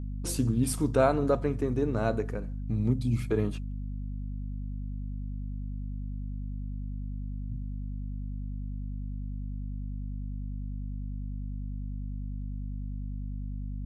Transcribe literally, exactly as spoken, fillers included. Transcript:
consigo. E escutar não dá pra entender nada, cara. Muito diferente.